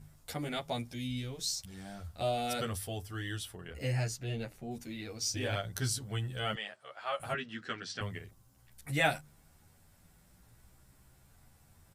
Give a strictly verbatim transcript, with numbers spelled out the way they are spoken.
coming up on three years. Yeah, uh, it's been a full three years for you. It has been a full three years. Yeah, because yeah, when I mean, how how did you come to Stonegate? Yeah.